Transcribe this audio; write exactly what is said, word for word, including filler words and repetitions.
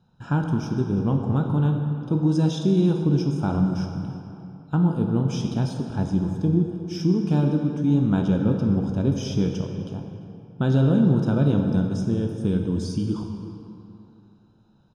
هر طور شده به ابرام کمک کنن تا گذشته خودش رو فراموش کنه. اما ابرام شکست رو پذیرفته بود، شروع کرده بود توی مجلات مختلف شعر چاپ می‌کرد. مجله‌های معتبری هم بودن مثل فردوسی،